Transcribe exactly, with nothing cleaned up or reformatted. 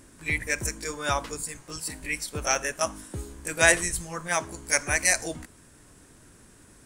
Complete कर सकते हो। मैं आपको सिंपल सी ट्रिक्स बता देता हूँ। तो गाइस इस मोड में आपको करना क्या है,